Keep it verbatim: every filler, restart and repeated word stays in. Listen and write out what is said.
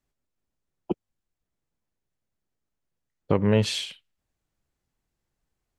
طب ماشي.